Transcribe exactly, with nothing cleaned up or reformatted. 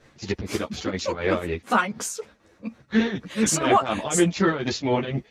Did you pick it up straight away, are you? Thanks. So no, what... I'm in Truro this morning,